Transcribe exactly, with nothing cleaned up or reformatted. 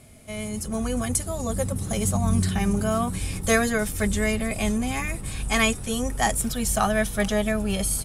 When we went to go look at the place a long time ago, there was a refrigerator in there, and I think that since we saw the refrigerator, we assumed